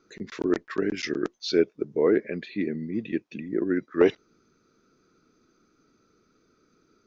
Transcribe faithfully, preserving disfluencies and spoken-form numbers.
"Looking for a treasure," said the boy, and he immediately regretted it.